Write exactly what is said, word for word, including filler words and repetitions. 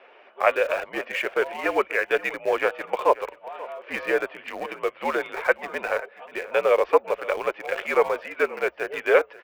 على أهمية الشفافية والإعداد لمواجهة المخاطر في زيادة الجهود المبذولة للحد منها، لأننا رصدنا في الآونة الأخيرة مزيدا من التهديدات